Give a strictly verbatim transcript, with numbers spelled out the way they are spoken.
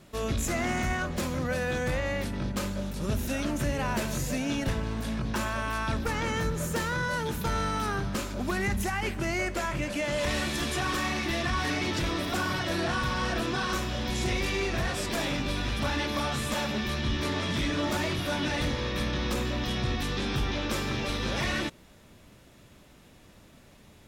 Temporary, the things that I've seen, I ran so far. Will you take me back again? Entertaining angels by the light of my T V screen, twenty-four seven, you wait for me.